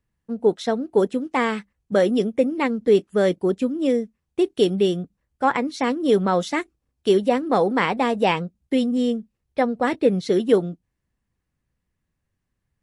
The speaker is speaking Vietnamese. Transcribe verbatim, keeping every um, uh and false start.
cuộc sống của chúng ta, bởi những tính năng tuyệt vời của chúng như tiết kiệm điện, có ánh sáng nhiều màu sắc, kiểu dáng mẫu mã đa dạng. Tuy nhiên, trong quá trình sử dụng,